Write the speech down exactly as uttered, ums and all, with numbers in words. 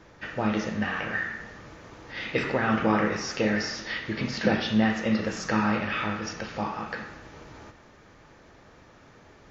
Why does it matter? If groundwater is scarce, you can stretch nets into the sky and harvest the fog.